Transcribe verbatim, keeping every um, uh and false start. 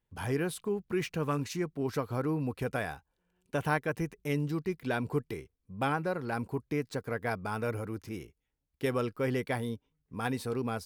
भाइरसको पृष्ठवंशीय पोषकहरू मुख्यतया तथाकथित एन्जुटिक लामखुट्टे बाँदर लामखुट्टे चक्रका बाँदरहरू थिए, केवल कहिलेकाहीँ मानिसहरूमा